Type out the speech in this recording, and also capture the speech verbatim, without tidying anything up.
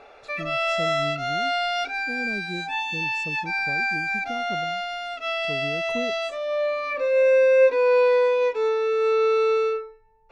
some music, and I give them something quite new to talk about. So we are quits.